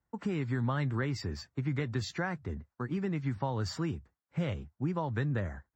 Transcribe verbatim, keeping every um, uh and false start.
Okay if your mind races, if you get distracted, or even if you fall asleep. Hey, we've all been there.